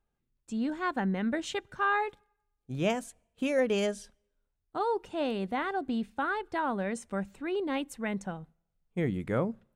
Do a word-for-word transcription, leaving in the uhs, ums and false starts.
Do you have a membership card? Yes, here it is. Okay, that'll be five dollars for three nights rental. Here you go.